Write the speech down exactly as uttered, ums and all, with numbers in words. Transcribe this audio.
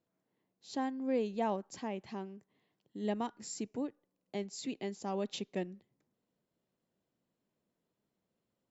Shan Rui Yao Cai Tang Lemak Siput and sweet and Sour Chicken